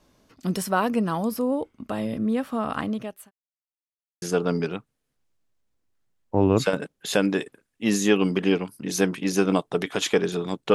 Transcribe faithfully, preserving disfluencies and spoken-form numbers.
Und das war genauso bei mir vor einiger Zeit. Bizlerden biri. Olur. Sen, sen de izliyordun biliyorum. İzlemiş, izledin hatta birkaç kere izledin. Hatta